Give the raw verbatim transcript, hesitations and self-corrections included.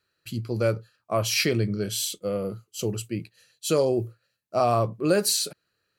people that are shilling this, uh, so to speak. So uh, let's